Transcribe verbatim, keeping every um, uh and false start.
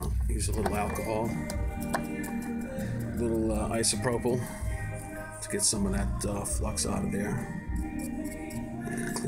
Use a little alcohol, a little uh, isopropyl to get some of that uh, flux out of there.